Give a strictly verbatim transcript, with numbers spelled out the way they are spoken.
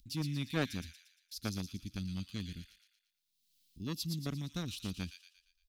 «Тинный катер», — сказал капитан МакЭллерот. Лоцман бормотал что-то.